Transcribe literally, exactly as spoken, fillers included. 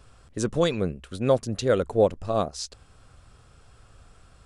His appointment was not until a quarter past.